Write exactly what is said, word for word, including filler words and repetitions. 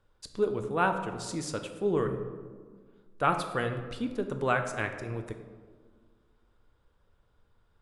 split with laughter to see such foolery. Dot's friend peeped at the black's acting with the